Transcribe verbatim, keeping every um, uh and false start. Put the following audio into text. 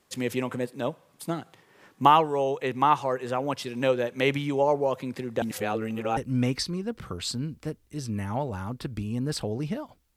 to me if you don't commit. No, it's not. My role in my heart is I want you to know that maybe you are walking through doubt. It makes me the person that is now allowed to be in this holy hill.